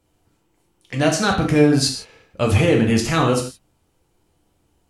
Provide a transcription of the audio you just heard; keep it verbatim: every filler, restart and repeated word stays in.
And that's not because of him and his talent. That's